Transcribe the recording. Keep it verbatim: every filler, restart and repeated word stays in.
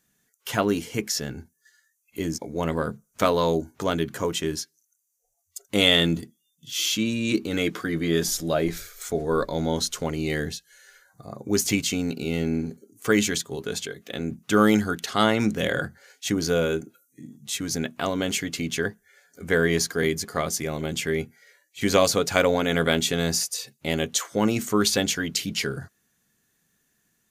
Kelly Hickson is one of our fellow blended coaches. And she, in a previous life for almost twenty years, uh, was teaching in Fraser School District. And during her time there, she was a she was an elementary teacher, various grades across the elementary. She was also a Title one interventionist and a twenty-first century teacher.